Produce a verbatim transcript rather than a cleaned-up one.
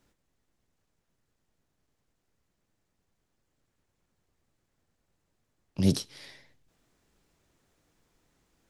Mec,